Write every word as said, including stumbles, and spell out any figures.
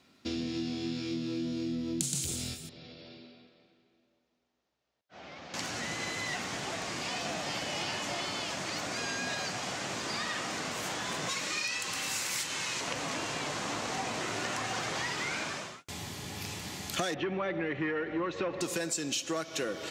Hi, Jim Wagner here, your self-defense instructor.